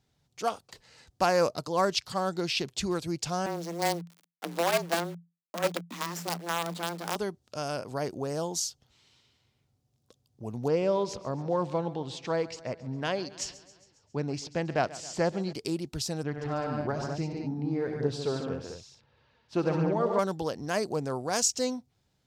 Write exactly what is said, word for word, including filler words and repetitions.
struck by a, a large cargo ship two or three times and then avoid them, or to pass that knowledge on to other uh, right whales. When whales are more vulnerable to strikes at night, when they spend about seventy to eighty percent of their time resting near the surface. So they're more vulnerable at night when they're resting